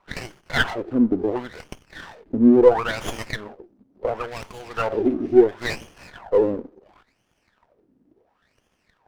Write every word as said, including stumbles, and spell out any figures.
I come to believe it. And you know, that's thinking, I don't want to go over there who again.